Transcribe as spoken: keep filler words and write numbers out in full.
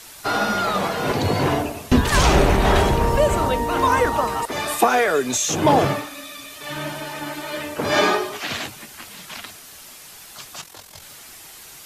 Fizzling fireballs! Fire and smoke!